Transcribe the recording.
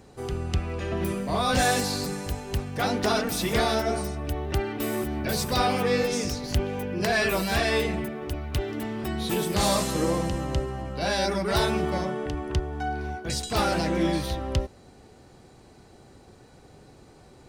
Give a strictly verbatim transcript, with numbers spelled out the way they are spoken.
Bones, cantar cigarros, esclavis neronei, cisnofro, terro blanco, esparagus.